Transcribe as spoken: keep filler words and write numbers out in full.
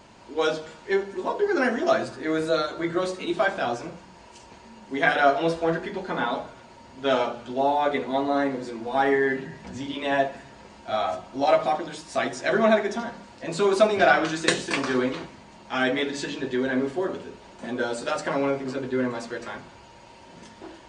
was, it was a lot bigger than I realized. It was, uh, we grossed eighty-five thousand. We had uh, almost four hundred people come out. The blog and online, it was in Wired, Z D Net, uh, a lot of popular sites. Everyone had a good time. And so it was something that I was just interested in doing. I made the decision to do it and I moved forward with it. And uh, so that's kind of one of the things I've been doing in my spare time.